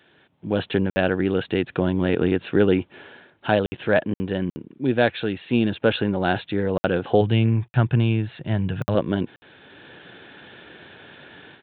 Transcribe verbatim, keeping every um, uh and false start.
Western Nevada real estate's going lately. It's really highly threatened, and we've actually seen, especially in the last year, a lot of holding companies and development